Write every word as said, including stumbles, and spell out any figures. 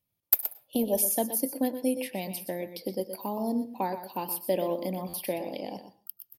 He was subsequently transferred to the Colin Park Hospital in Australia.